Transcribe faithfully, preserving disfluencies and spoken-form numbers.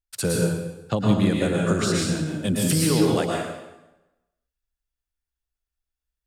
to help me be a better person and feel like